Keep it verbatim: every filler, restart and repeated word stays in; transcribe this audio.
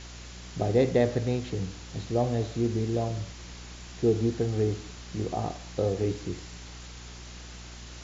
By that definition, as long as you belong to a different race, you are a racist.